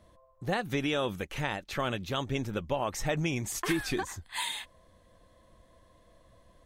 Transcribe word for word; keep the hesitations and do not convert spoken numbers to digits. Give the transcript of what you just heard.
That video of the cat trying to jump into the box had me in stitches.